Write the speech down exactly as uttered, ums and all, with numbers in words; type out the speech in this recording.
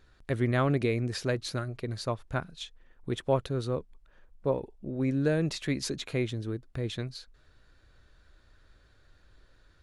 Every now and again the sledge sank in a soft patch, which brought us up, but we learned to treat such occasions with patience.